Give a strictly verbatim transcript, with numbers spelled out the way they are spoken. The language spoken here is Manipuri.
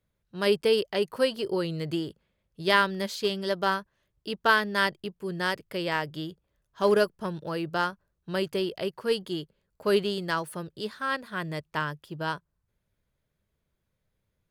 ꯃꯩꯇꯩ ꯑꯩꯈꯣꯏꯒꯤ ꯑꯣꯏꯅꯗꯤ ꯌꯥꯝꯅ ꯁꯦꯡꯂꯕ ꯏꯄꯥꯅꯥꯠ ꯏꯄꯨꯅꯥꯠ ꯀꯌꯥꯒꯤ ꯍꯧꯔꯛꯐꯝ ꯑꯣꯏꯕ ꯃꯩꯇꯩ ꯑꯩꯈꯣꯏꯒꯤ ꯈꯣꯏꯔꯤ ꯅꯥꯎꯐꯝ ꯏꯍꯥꯟ ꯍꯥꯟꯅ ꯇꯥꯈꯤꯕ